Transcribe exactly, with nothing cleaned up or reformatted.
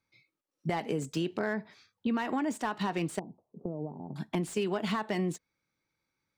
that is deeper, you might want to stop having sex for a while and see what happens